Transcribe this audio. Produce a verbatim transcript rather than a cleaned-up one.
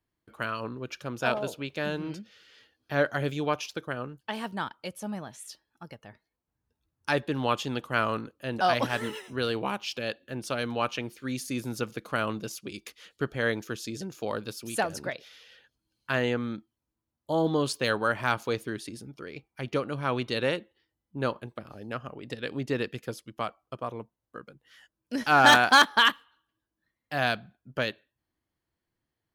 The Crown, which comes out oh, this weekend. Mm-hmm. Have you watched The Crown? I have not. It's on my list. I'll get there. I've been watching The Crown and oh. I hadn't really watched it. And so I'm watching three seasons of The Crown this week, preparing for season four this weekend. Sounds great. I am almost there. We're halfway through season three. I don't know how we did it. No, and well, I know how we did it. We did it because we bought a bottle of bourbon. Uh, uh, but